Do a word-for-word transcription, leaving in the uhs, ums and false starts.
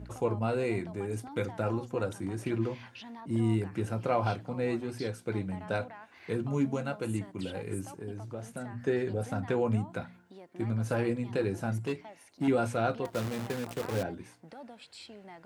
forma de, de despertarlos, por así decirlo, y empieza a trabajar con ellos y a experimentar. Es muy buena película, es, es bastante, bastante bonita. Tiene un mensaje bien interesante y basada totalmente en hechos reales.